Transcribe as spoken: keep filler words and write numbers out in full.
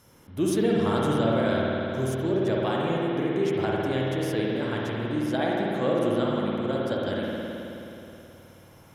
दुसऱ्या म्हाझुजा वेळार घुसखोर जपानी आनी ब्रिटीश भारतीयांचें सैन्य हांचेमदीं जायतीं खर झुजां मणिपुरांत जातालीं.